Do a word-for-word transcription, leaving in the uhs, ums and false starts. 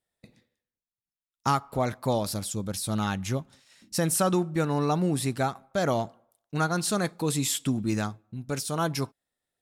ha qualcosa il suo personaggio, senza dubbio non la musica, però una canzone così stupida, un personaggio